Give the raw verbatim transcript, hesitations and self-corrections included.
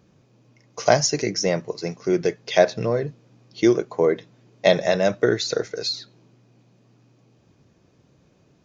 Classic examples include the catenoid, helicoid, and Anneper surface.